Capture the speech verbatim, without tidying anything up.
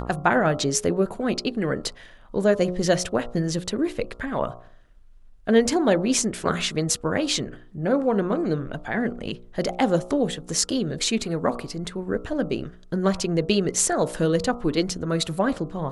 Of barrages they were quite ignorant, although they possessed weapons of terrific power. And until my recent flash of inspiration, no one among them, apparently, had ever thought of the scheme of shooting a rocket into a repeller beam, and letting the beam itself hurl it upward into the most vital part